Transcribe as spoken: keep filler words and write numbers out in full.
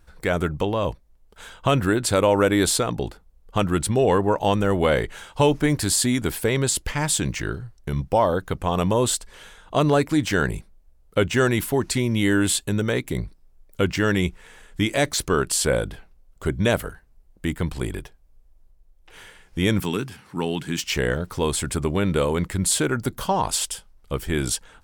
gathered below. Hundreds had already assembled. Hundreds more were on their way, hoping to see the famous passenger embark upon a most unlikely journey, a journey fourteen years in the making, a journey the experts said could never be completed. The invalid rolled his chair closer to the window and considered the cost of his